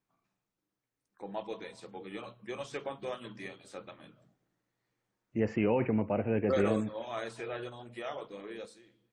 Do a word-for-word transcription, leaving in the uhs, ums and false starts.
con más potencia, porque yo no, yo no sé cuántos años tiene exactamente. dieciocho me parece de que Pero tiene. no, a esa edad yo no donkeaba todavía así.